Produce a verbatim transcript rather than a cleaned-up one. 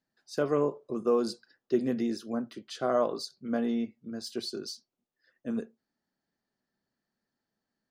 Several of those dignities went to Charles' many mistresses, and the